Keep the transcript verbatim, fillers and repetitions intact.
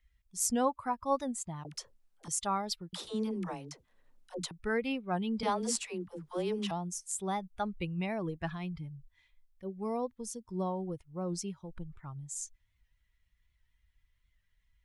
The snow crackled and snapped. The stars were keen and bright. But to Bertie, running down the street with William John's sled thumping merrily behind him, the world was aglow with rosy hope and promise.